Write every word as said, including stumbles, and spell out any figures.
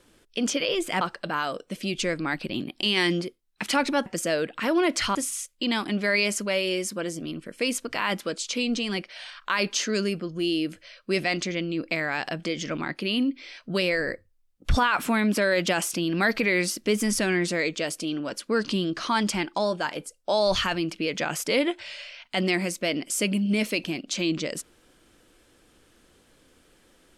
In today's talk about the future of marketing, and I've talked about the episode, I want to talk this, you know, in various ways. What does it mean for Facebook ads? What's changing? Like, I truly believe we've entered a new era of digital marketing where platforms are adjusting, marketers, business owners are adjusting what's working, content, all of that. It's all having to be adjusted. And there has been significant changes.